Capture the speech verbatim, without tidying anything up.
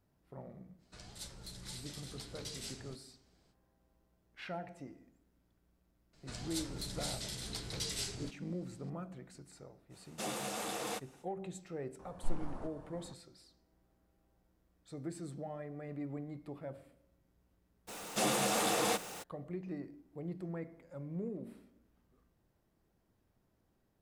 from different perspectives, because Shakti is really that which moves the matrix itself, you see. It orchestrates absolutely all processes. So this is why maybe we need to have completely, we need to make a move